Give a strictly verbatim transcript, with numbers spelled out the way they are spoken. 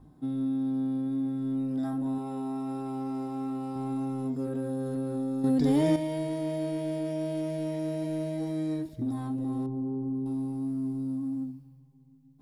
Namo Gurudev Namo.